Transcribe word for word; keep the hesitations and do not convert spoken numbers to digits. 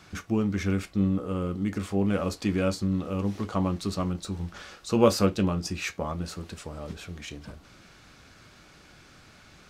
Spuren beschriften, äh, Mikrofone aus diversen äh, Rumpelkammern zusammensuchen. Sowas sollte man sich sparen, es sollte vorher alles schon geschehen sein.